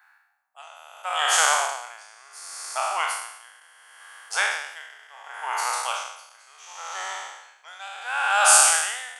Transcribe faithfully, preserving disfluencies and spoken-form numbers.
Там все равно находится. За это приходится расплачиваться. Ну иногда нас жалеют.